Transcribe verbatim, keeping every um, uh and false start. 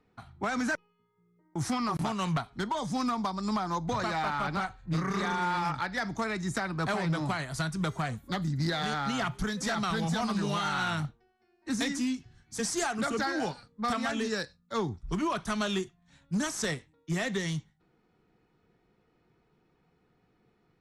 Why me say phone number phone number me bo phone number no man no boy ya na bibia ade am ko register no be kwai no be kwai asante be kwai na bibia ni ya print ya ma ho no a eti se si anu so bi wo tamale oh obi wo tamale na se ye den